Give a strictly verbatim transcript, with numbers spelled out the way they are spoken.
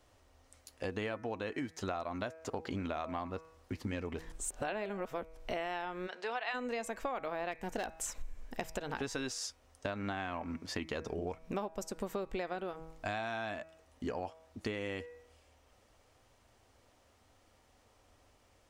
Det är både utlärandet och inlärandet lite mer roligt. Där är det bra för. Um, du har en resa kvar då, har jag räknat rätt? Efter den här. Precis. Den är om cirka ett år. Vad hoppas du på att få uppleva då? Uh, ja, det...